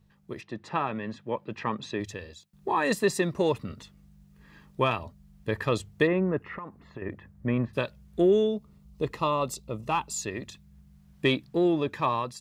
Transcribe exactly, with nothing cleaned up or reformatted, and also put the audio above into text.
which determines what the trump suit is. Why is this important? Well, because being the trump suit means that all the cards of that suit beat all the cards